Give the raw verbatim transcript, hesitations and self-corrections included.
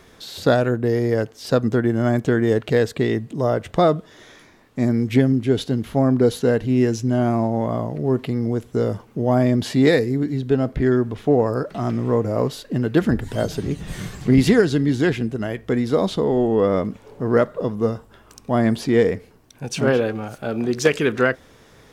Saturday at seven thirty to nine thirty at Cascade Lodge Pub. And Jim just informed us that he is now uh, working with the Y M C A. He, he's been up here before on the Roadhouse in a different capacity. He's here as a musician tonight, but he's also um, a rep of the Y M C A. That's right. I'm, a, I'm the executive director.